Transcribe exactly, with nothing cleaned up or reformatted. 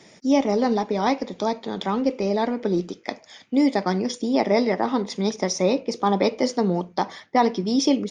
I R L on läbi aegade toetanud ranget eelarvepoliitikat. Nüüd aga on just I R L ja rahandusminister see, kes paneb ette seda muuta, pealegi viisil, mis